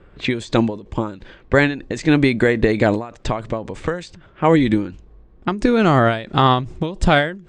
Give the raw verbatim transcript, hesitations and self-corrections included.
you have stumbled upon. Brandon, it's going to be a great day. Got a lot to talk about. But first, how are you doing? I'm doing all right. Um, a little tired.